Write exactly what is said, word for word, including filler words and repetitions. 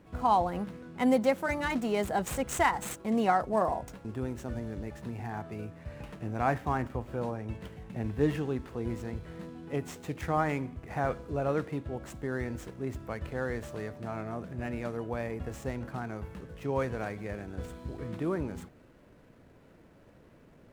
calling, and the differing ideas of success in the art world. Doing something that makes me happy and that I find fulfilling and visually pleasing, it's to try and have, let other people experience, at least vicariously, if not in, other, in any other way, the same kind of joy that I get in, this, in doing this.